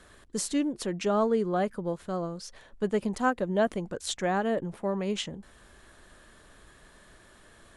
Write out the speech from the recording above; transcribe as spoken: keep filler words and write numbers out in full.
The students are jolly, likable fellows, but they can talk of nothing but strata and formation.